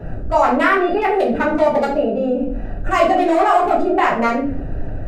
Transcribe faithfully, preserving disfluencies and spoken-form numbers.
ก่อนหน้านี้ก็ยังเห็นทำตัวปกติดีใครจะไปรู้เราว่าเธอคิดแบบนั้น